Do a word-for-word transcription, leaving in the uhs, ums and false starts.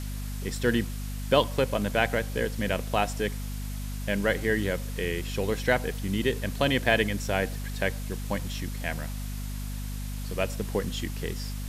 a sturdy belt clip on the back right there. It's made out of plastic. And right here you have a shoulder strap if you need it, and plenty of padding inside to protect your point and shoot camera. So that's the point and shoot case.